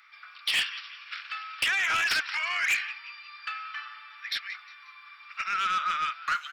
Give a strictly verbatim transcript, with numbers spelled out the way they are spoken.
Okay, Heisenberg! Next week.